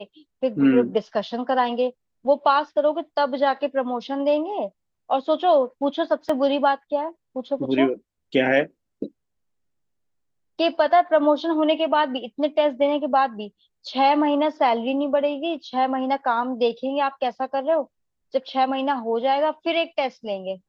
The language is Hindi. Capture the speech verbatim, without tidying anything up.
फिर ग्रुप हम्म। डिस्कशन कराएंगे, वो पास करोगे तब जाके प्रमोशन देंगे। और सोचो, पूछो सबसे बुरी बात क्या है, पूछो बुरी पूछो। बात क्या है? कि पता है प्रमोशन होने के बाद भी, इतने टेस्ट देने के बाद भी छह महीना सैलरी नहीं बढ़ेगी, छह महीना काम देखेंगे आप कैसा कर रहे हो, जब छह महीना हो जाएगा फिर एक टेस्ट लेंगे।